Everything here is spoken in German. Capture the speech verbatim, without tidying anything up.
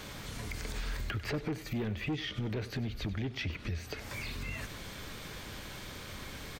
Du zappelst wie ein Fisch, nur dass du nicht so glitschig bist.